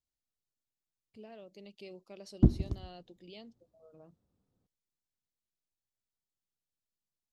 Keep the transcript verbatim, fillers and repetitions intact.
Claro, tienes que buscar la solución a tu cliente, la verdad.